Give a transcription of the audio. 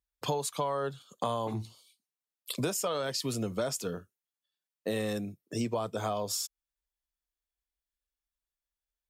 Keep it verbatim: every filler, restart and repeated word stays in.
postcard. Um, this seller actually was an investor, and he bought the house